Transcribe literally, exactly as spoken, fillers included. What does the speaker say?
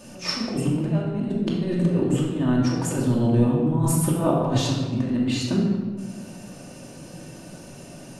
Çok uzun, yani benimkileri de uzun yani çok sezon oluyor. Master'a başlamayı denemiştim.